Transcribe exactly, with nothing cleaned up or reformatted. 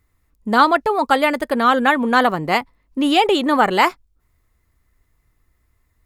நான் மட்டும் உன் கல்யாணத்துக்கு நாலு நாள் முன்னால வந்தேன். நீ ஏண்டி இன்னும் வரல?